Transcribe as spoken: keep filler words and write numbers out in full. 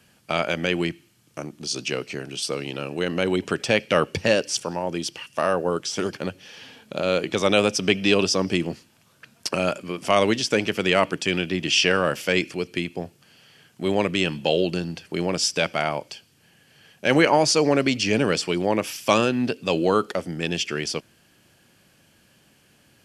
Uh, and may we, um, this is a joke here, just so you know, where may we protect our pets from all these fireworks that are going to, because uh, I know that's a big deal to some people. Uh, but Father, we just thank you for the opportunity to share our faith with people. We want to be emboldened. We want to step out. And we also want to be generous. We want to fund the work of ministry. So